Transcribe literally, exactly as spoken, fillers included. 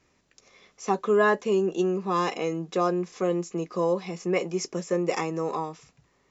Sakura Teng Ying Hua and John Fearns Nicoll has Met This Person that I know of